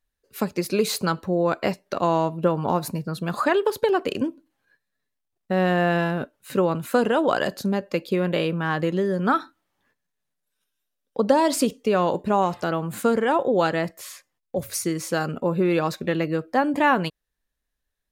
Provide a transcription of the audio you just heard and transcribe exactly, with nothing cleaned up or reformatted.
faktiskt lyssna på ett av de avsnitten som jag själv har spelat in. Eh, från förra året som hette Q and A med Elina. Och där sitter jag och pratar om förra årets off-season och hur jag skulle lägga upp den träningen.